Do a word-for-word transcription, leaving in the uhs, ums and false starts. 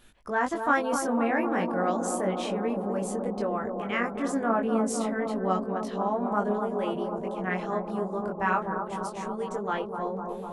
"Glad to find you so merry, my girls," said a cheery voice at the door, and actors and audience turned to welcome a tall, motherly lady with a "Can I help you?" look about her, which was truly delightful.